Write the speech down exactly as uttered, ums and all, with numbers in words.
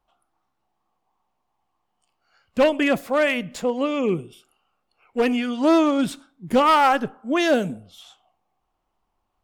Don't be afraid to lose. When you lose, God wins.